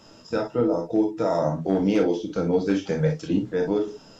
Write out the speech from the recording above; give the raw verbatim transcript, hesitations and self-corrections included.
Se află la cota o mie o sută nouăzeci de metri pe vârf